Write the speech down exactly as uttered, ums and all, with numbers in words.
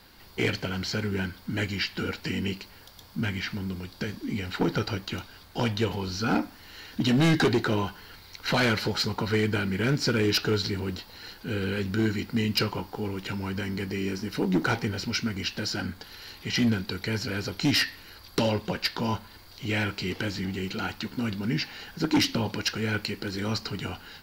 értelemszerűen meg is történik. Meg is mondom, hogy te igen, folytathatja, adja hozzá. Ugye működik a Firefoxnak a védelmi rendszere, és közli, hogy egy bővítmény csak akkor, hogyha majd engedélyezni fogjuk. Hát én ezt most meg is teszem, és innentől kezdve ez a kis talpacska jelképezi, ugye itt látjuk nagyban is, ez a kis talpacska jelképezi azt, hogy a